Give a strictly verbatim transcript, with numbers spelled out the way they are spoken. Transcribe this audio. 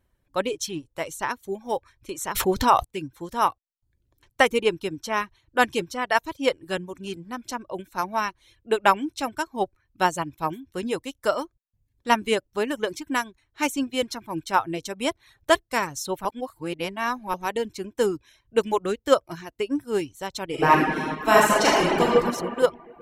có địa chỉ tại xã Phú Hộ, thị xã Phú Thọ, tỉnh Phú Thọ. Tại thời điểm kiểm tra, đoàn kiểm tra đã phát hiện gần một nghìn năm trăm ống pháo hoa được đóng trong các hộp và dàn phóng với nhiều kích cỡ. Làm việc với lực lượng chức năng, hai sinh viên trong phòng trọ này cho biết tất cả số pháo mua Huế đé na hóa hóa đơn chứng từ được một đối tượng ở Hà Tĩnh gửi ra cho để bán và sẽ trả tiền công theo số lượng.